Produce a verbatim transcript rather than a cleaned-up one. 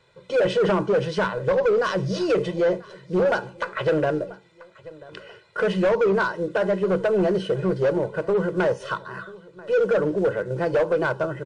电视上电视下，姚贝娜一夜之间名满大江南北。可是姚贝娜，你大家知道当年的选秀节目可都是卖惨呀、啊，编各种故事。你看姚贝娜当时